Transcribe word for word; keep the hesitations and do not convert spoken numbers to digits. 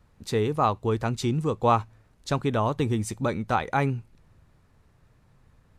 chế vào cuối tháng chín vừa qua. Trong khi đó, tình hình dịch bệnh tại Anh